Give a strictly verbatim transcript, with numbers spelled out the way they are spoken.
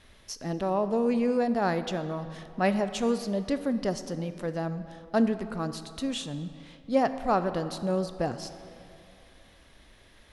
And although you and I, General, might have chosen a different destiny for them under the Constitution, yet Providence knows best.